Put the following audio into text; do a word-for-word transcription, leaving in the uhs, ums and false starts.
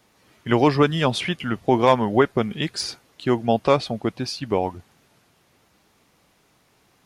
Il rejoignit ensuite le programme Weapon X, qui augmenta son côté cyborg.